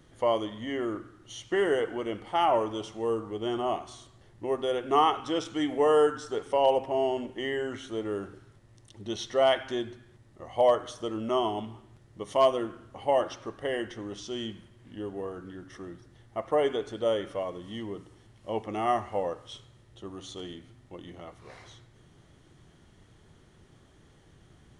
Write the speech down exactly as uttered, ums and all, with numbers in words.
Father, your Spirit would empower this word within us. Lord, that it not just be words that fall upon ears that are distracted or hearts that are numb, but Father, hearts prepared to receive your word and your truth. I pray that today, Father, you would open our hearts to receive what you have for us.